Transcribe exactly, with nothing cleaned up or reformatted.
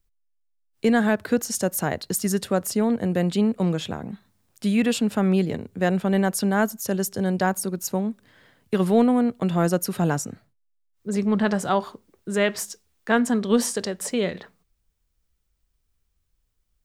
Innerhalb kürzester Zeit ist die Situation in Benjin umgeschlagen. Die jüdischen Familien werden von den Nationalsozialistinnen dazu gezwungen, ihre Wohnungen und Häuser zu verlassen. Sigmund hat das auch selbst ganz entrüstet erzählt.